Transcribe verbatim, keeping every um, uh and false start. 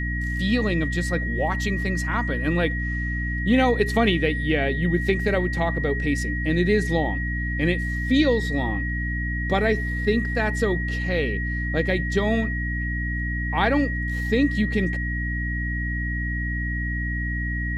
feeling of just like watching things happen. And like, you know, it's funny that yeah, you would think that I would talk about pacing, and it is long and it feels long, but I think that's okay. Like I don't, I don't think you can